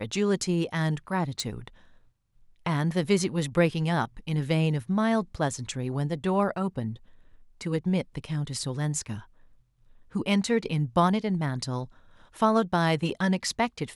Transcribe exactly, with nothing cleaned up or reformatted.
credulity, and gratitude. And the visit was breaking up in a vein of mild pleasantry when the door opened to admit the Countess Olenska, who entered in bonnet and mantle, followed by the unexpected